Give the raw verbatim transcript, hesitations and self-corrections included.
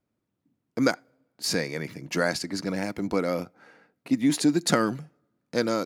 I'm not saying anything drastic is going to happen, but uh, get used to the term and uh,